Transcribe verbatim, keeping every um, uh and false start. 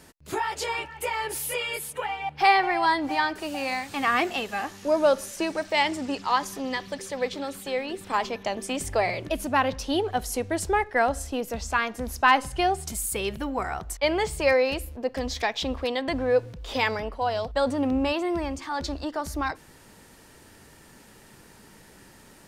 Project M C Squared. Hey everyone, Bianca here. And I'm Ava. We're both super fans of the awesome Netflix original series, Project M C Squared. It's about a team of super smart girls who use their science and spy skills to save the world. In the series, the construction queen of the group, Cameron Coyle, builds an amazingly intelligent eco-smart